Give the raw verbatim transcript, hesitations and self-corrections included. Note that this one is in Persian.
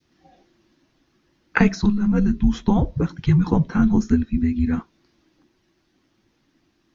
عکسالعمل دوستام وقتی که میخوام تنها سلفی بگیرم